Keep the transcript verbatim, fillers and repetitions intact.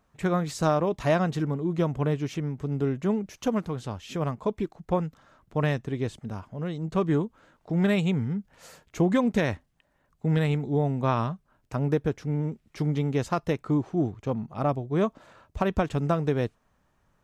최강시사로 다양한 질문, 의견 보내주신 분들 중 추첨을 통해서 시원한 커피 쿠폰 보내드리겠습니다. 오늘 인터뷰 국민의힘 조경태 국민의힘 의원과 당대표 중, 중징계 사태 그 후 좀 알아보고요. 팔이팔 전당대회